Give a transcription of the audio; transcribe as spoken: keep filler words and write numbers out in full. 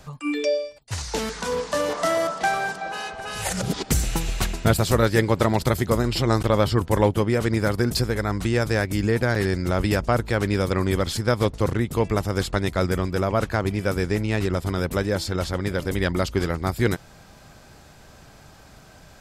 A estas horas ya encontramos tráfico denso en la entrada sur por la autovía, avenidas de Elche, de Gran Vía, de Aguilera, en la vía Parque, avenida de la Universidad, Doctor Rico, Plaza de España y Calderón de la Barca, avenida de Denia, y en la zona de playas en las avenidas de Miriam Blasco y de las Naciones.